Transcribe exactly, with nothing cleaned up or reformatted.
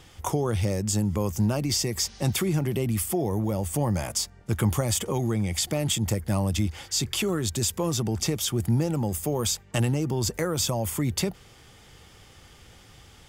core heads in both ninety-six and three hundred eighty-four well formats. The compressed O-ring expansion technology secures disposable tips with minimal force and enables aerosol-free tip